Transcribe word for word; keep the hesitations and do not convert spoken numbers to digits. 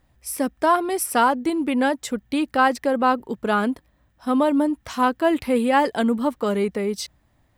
सप्ताहमे सात दिन बिना छुट्टी काज करबाक उपरान्त हमर मन थाकल ठेहियायल अनुभव करैत अछि।